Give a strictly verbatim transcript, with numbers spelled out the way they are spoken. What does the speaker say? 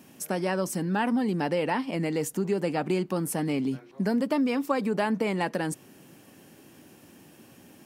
tallados en mármol y madera en el estudio de Gabriel Ponzanelli, donde también fue ayudante en la transmisión.